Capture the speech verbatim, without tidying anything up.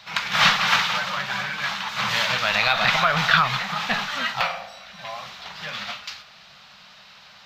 ไม่ไปไหนก็ไปไม่ไปมันเข่า